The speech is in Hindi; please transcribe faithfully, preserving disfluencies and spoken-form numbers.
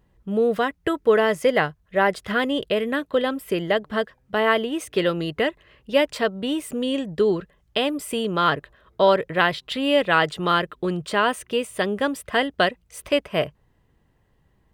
मूवाट्टुपुड़ा ज़िला राजधानी एर्नाकुलम से लगभग बयालीस किलोमीटर या छब्बीस मील दूर एम सी मार्ग और राष्ट्रीय राजमार्ग उनचास के संगम स्थल पर स्थित है।